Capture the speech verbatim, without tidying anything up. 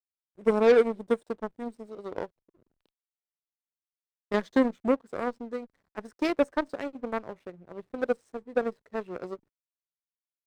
Generell irgendwie gedüftete Parfüms und so, also auch. Ja, stimmt, Schmuck ist auch so ein Ding. Aber das geht, das kannst du eigentlich dem Mann auch schenken. Aber ich finde, das ist halt wieder nicht so casual. Also,